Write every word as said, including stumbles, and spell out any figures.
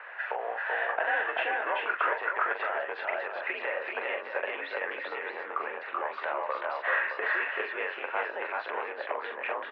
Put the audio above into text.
I know the chief rock critic criticised Peter Fidesz that he was seriously listening to lost albums. This week, this week, he has a fascinating story of Elton John.